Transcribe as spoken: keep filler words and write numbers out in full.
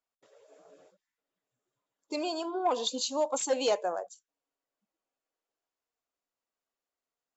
Ты мне не можешь ничего посоветовать.